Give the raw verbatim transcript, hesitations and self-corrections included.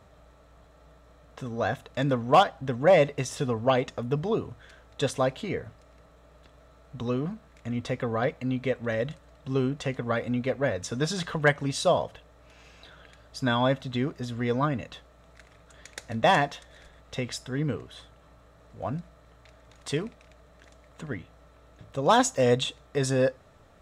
to the left, and the right, the red is to the right of the blue, just like here. Blue, and you take a right, and you get red. Blue, take a right, and you get red. So this is correctly solved. So now all I have to do is realign it. And that takes three moves. One, two, three. The last edge is a